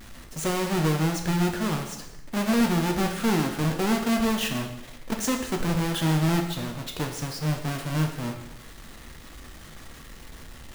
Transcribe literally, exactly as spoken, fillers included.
Zara will thus be recast, and Lady will be free from all compulsion, except the compulsion of nature which gives us nothing for nothing.